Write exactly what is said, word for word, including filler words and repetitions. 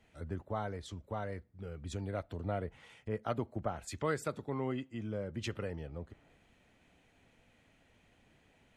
del quale, sul quale eh, bisognerà tornare eh, ad occuparsi. Poi è stato con noi il vice premier, nonché